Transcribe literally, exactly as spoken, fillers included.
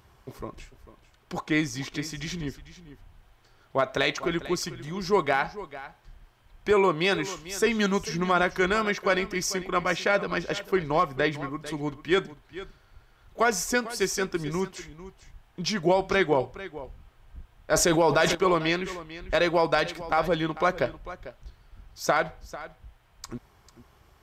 confrontos. Porque existe esse desnível. O Atlético ele conseguiu jogar pelo menos cem minutos no Maracanã, mais quarenta e cinco na Baixada, mas acho que foi nove, dez minutos o gol do Pedro. Quase cento e sessenta minutos de igual para igual. Essa igualdade, pelo menos, era a igualdade que estava ali no placar. Sabe?